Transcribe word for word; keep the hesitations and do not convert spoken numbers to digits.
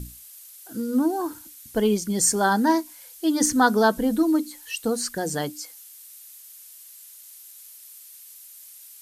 «Ну», — произнесла она и не смогла придумать, что сказать.